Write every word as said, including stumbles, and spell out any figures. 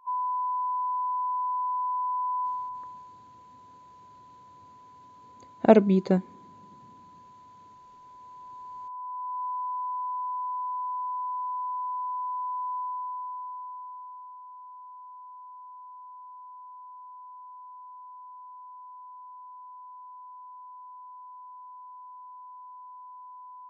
орбита